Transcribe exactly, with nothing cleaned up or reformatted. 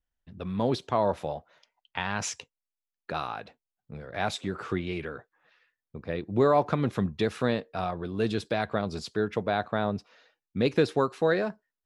The most powerful, ask God or ask your creator. Okay. We're all coming from different uh, religious backgrounds and spiritual backgrounds. Make this work for you.